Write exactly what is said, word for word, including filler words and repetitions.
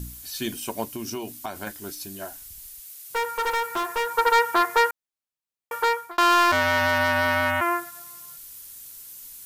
s'ils seront toujours avec le Seigneur.